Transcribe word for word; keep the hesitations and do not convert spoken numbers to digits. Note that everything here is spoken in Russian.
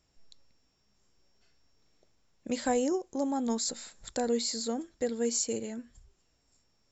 михаил ломоносов второй сезон первая серия